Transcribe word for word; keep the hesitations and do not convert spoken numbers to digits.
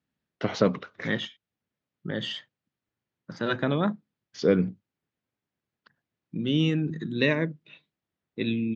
تحسب لك. ماشي. ماشي. أسألك أنا بقى. اسألني. مين اللاعب